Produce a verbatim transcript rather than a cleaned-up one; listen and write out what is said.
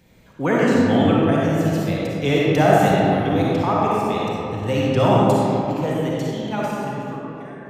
Where does molar parentheses fit? It doesn't. We're doing topics fit. They don't, because the tea house is